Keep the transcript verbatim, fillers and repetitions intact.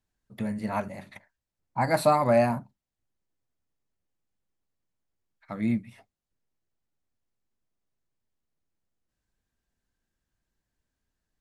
كنت بنزين على الاخر. حاجه صعبه يعني. حبيبي.